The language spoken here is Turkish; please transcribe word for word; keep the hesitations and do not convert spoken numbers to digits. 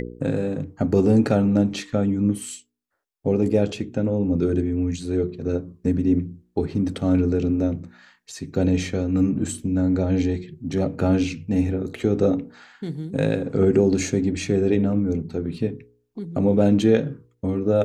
Ee, ha, balığın karnından çıkan Yunus orada gerçekten olmadı. Öyle bir mucize yok. Ya da ne bileyim o Hindu tanrılarından işte Ganesha'nın üstünden Ganj, Ganj nehri akıyor da Hı hı. e, öyle oluşuyor gibi şeylere inanmıyorum tabii ki. Hı hı. Ama bence orada